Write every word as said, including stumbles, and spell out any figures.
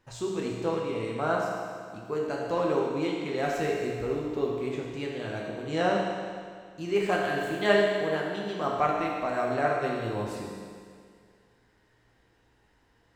la super historia y demás, y cuentan todo lo bien que le hace el producto que ellos tienen a la comunidad, y dejan al final una mínima parte para hablar del negocio.